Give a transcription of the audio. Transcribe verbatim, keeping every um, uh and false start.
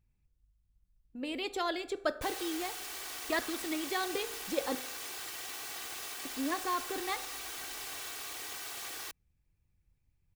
मेरे चौलें च पत्थर की ऐ? क्या तुस नेईं जानदे जे अ- कि'यां साफ करना ऐ?